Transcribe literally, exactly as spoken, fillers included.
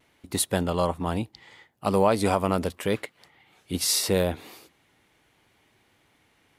to spend a lot of money. Otherwise, you have another trick. It's uh,